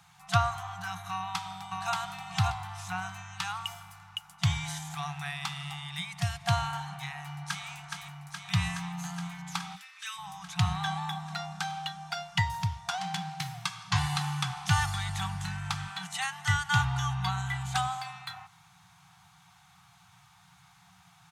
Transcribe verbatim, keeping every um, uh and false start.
长得好看又善良，一双美丽的大眼睛，辫子又长，在回城之前的那个晚上。